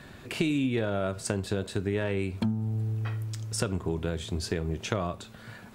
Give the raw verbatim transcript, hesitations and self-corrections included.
Key uh, centre to the A seven chord, as you can see on your chart,